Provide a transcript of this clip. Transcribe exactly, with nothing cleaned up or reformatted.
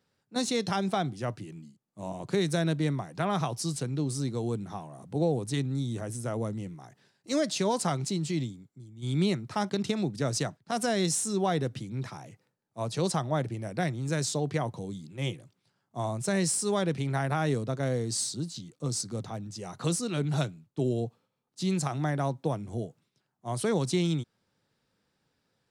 那些摊贩比较便宜哦，可以在那边买。当然好吃程度是一个问号啦，不过我建议还是在外面买。因为球场进去里里面，它跟天母比较像，它在室外的平台哦，球场外的平台，但已经在收票口以内了啊。在室外的平台，它有大概十几二十个摊家，可是人很多，经常卖到断货啊。所以我建议你